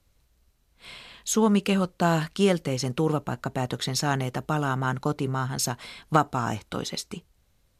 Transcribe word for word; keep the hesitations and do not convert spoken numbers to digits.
Suomi kehottaa kielteisen turvapaikkapäätöksen saaneita palaamaan kotimaahansa vapaaehtoisesti.